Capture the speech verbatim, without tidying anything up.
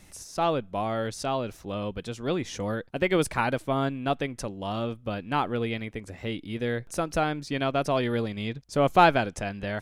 Solid bars, solid flow, but just really short. I think it was kind of fun. Nothing to love, but not really anything to hate either. Sometimes, you know, that's all you really need. So a five out of ten there.